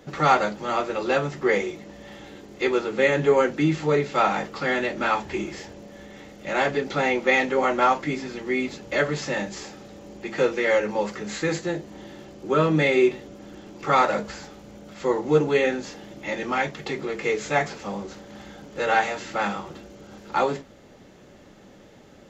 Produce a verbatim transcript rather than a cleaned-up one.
product when I was in eleventh grade. It was a Van Doren B forty-five clarinet mouthpiece. And I've been playing Van Doren mouthpieces and reeds ever since because they are the most consistent, well-made products for woodwinds and, in my particular case, saxophones that I have found. I was